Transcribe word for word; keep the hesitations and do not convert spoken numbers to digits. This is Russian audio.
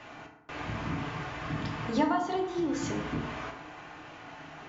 Я вас родился.